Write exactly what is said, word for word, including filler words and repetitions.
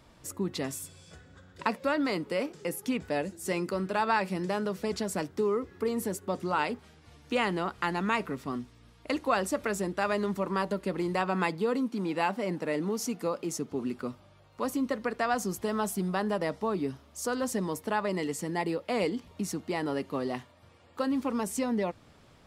Escuchas. Actualmente, Skipper se encontraba agendando fechas al tour Prince Spotlight, Piano and a Microphone, el cual se presentaba en un formato que brindaba mayor intimidad entre el músico y su público, pues interpretaba sus temas sin banda de apoyo, solo se mostraba en el escenario él y su piano de cola. Con información de